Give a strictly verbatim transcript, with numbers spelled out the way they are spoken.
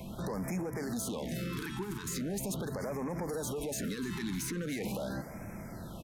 Contigua Televisión. Recuerda, si no estás preparado no podrás ver la señal de televisión abierta.